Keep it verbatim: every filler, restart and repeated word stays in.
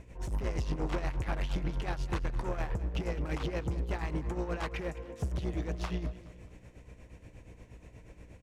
ステージの上から響かしてた声、ゲームゲームみたいに暴落、スキルがち